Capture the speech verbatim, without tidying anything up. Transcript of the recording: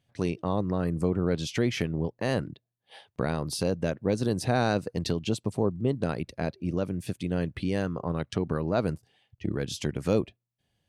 online voter registration will end. Brown said that residents have until just before midnight at eleven fifty-nine p m on October eleventh to register to vote.